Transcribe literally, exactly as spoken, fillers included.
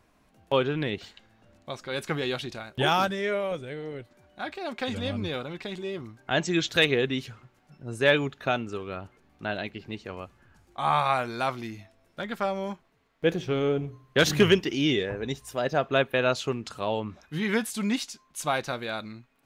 Heute nicht. Was kommt? Jetzt kommt wieder Yoshi-Teil. Ja, Neo, sehr gut. Okay, damit kann ich ja, leben, Mann. Neo, damit kann ich leben. Einzige Strecke, die ich sehr gut kann sogar. Nein, eigentlich nicht, aber... Ah, lovely. Danke, Famo. Bitteschön. Josh gewinnt eh. Wenn ich Zweiter bleib, wäre das schon ein Traum. Wie willst du nicht Zweiter werden?